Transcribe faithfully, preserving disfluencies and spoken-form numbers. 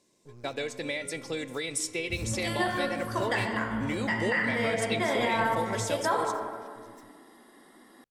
Now, those demands include reinstating Sam Altman and appointing new board members, including former Salesforce